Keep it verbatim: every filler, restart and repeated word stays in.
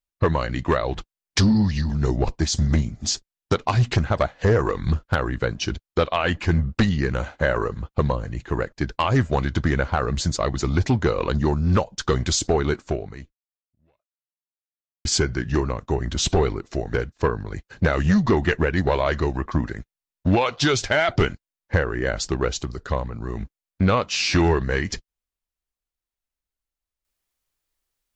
Hermione growled. "Do you know what this means? That I can have a harem," Harry ventured. "That I can be in a harem," Hermione corrected. "I've wanted to be in a harem since I was a little girl, and you're not going to spoil it for me." "I said that you're not going to spoil it for me," said firmly. "Now you go get ready while I go recruiting." "What just happened?" Harry asked the rest of the common room. "Not sure, mate."